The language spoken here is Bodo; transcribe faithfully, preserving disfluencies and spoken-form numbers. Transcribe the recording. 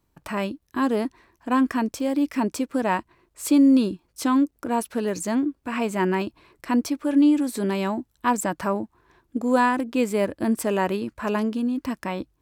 थाथाय आरो रांखान्थियारि खान्थिफोरा चिननि चंग राजफोलेरजों बाहायजानाय खान्थिफोरनि रुजुनायाव आरजाथाव, गुवार गेजेर ओनसोलारि फालांगिनि थाखाय।